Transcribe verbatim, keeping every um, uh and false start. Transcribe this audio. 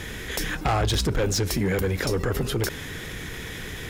Uh, just depends if you have any color preference when it